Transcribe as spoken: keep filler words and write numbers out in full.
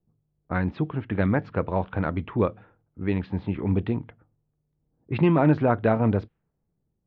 Ein zukünftiger Metzger braucht kein Abitur, wenigstens nicht unbedingt. Ich nehme an, es lag daran, dass